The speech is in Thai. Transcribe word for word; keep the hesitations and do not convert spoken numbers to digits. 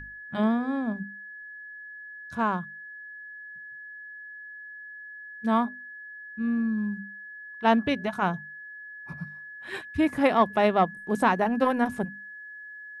อ๋อค่ะเนาะอืมร้านปิดเนี่ยค่ะพี่เคยออกไปแบบอุตส่าห์ดั้งด้นนะฝน